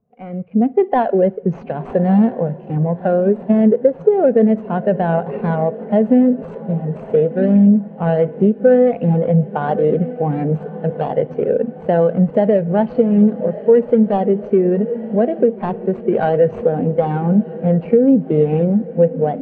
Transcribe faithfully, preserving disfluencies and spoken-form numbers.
and connected that with Ustrasana, or camel pose. And this day we're going to talk about how presence and savoring are deeper and embodied forms of gratitude. So instead of rushing or forcing gratitude, what if we practice the art of slowing down and truly being with what